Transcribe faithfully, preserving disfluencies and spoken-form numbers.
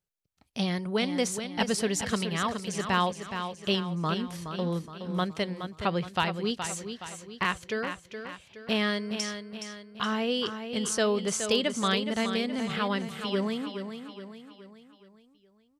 And when and this when episode is coming out coming is about, about a month, a month, a month and month probably and five, probably weeks, five weeks after. after. And, and, and I and so and the so state of mind that I'm in and how I'm feeling